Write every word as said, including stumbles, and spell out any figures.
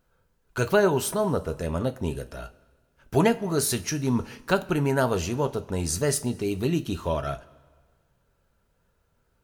Каква е основната тема на книгата? Понякога се чудим как преминава животът на известните и велики хора.